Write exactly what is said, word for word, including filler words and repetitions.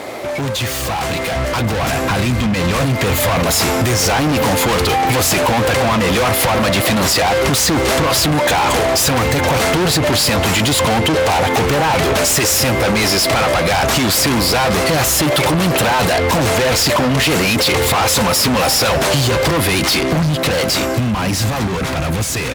O de fábrica. Agora, além do melhor em performance, design e conforto, você conta com a melhor forma de financiar o seu próximo carro. São até quatorze por cento de desconto para cooperado. sessenta meses para pagar e o seu usado é aceito como entrada. Converse com um gerente, faça uma simulação e aproveite. Unicred, mais valor para você.